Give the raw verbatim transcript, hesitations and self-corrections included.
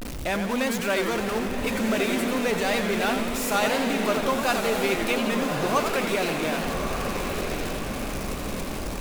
Ambulance driver ਨੂੰ ਇੱਕ ਮਰੀਜ਼ ਨੂੰ ਲਿਜਾਏ ਬਿਨਾਂ ਸਾਇਰਨ ਦੀ ਵਰਤੋਂ ਕਰਦੇ ਵੇਖ ਕੇ ਮੈਨੂੰ ਬਹੁਤ ਘਟੀਆ ਲੱਗਿਆ।